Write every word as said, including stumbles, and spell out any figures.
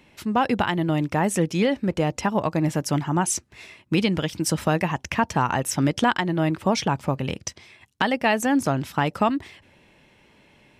Offenbar über einen neuen Geiseldeal mit der Terrororganisation Hamas. Medienberichten zufolge hat Katar als Vermittler einen neuen Vorschlag vorgelegt. Alle Geiseln sollen freikommen,